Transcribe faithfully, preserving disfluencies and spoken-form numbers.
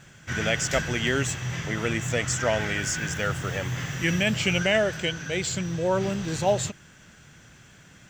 The next couple of years, we really think strongly is, is there for him. You mentioned American. Mason Moreland is also